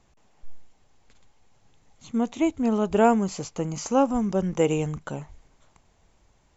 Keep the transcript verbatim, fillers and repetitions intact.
смотреть мелодрамы со станиславом бондаренко